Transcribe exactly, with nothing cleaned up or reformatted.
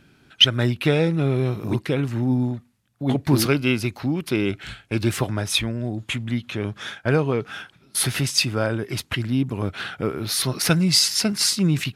jamaïcaines euh, oui. auxquelles vous oui, proposerez oui. des écoutes et, et des formations au public. Alors, euh, ce festival Esprit Libre, euh, ça, ça, ça signifie